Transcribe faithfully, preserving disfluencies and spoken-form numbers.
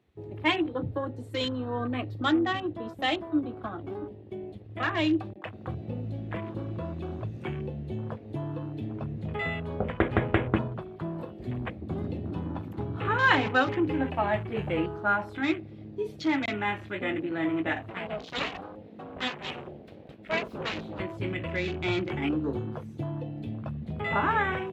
Okay, look forward to seeing you all next Monday. Be safe and be kind. Bye. Hi, welcome to the five D B classroom. This term in maths we're going to be learning about and symmetry and angles. Bye.